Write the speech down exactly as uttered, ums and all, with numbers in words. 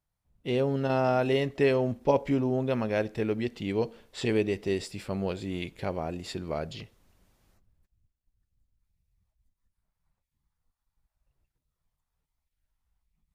E una lente un po' più lunga, magari teleobiettivo, se vedete sti famosi cavalli selvaggi.